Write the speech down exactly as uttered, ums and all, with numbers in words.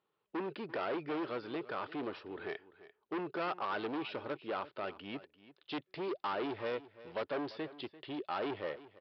ان کی گائی گئی غزلیں کافی مشہور ہیں۔ ان کا عالمی شہرت یافتہ گیت چٹھی آئی ہے وطن سے چٹھی آئی ہے